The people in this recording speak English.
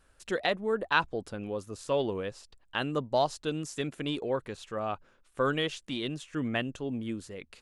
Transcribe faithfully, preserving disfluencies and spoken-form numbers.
Mister Edward Appleton was the soloist, and the Boston Symphony Orchestra furnished the instrumental music.